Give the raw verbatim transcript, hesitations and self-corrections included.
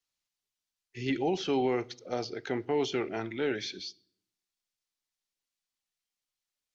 He also worked as a composer and lyricist.